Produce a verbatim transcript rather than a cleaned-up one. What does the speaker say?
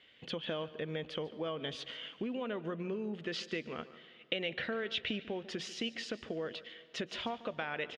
mental health and mental wellness. We want to remove the stigma and encourage people to seek support, to talk about it,